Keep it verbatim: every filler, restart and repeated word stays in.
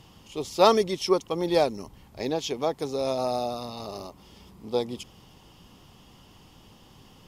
što sami ги чуват фамилиарно, а иначе вака за да ги